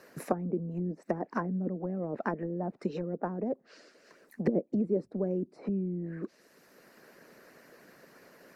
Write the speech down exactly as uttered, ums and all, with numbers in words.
finding news that I'm not aware of, I'd love to hear about it. The easiest way to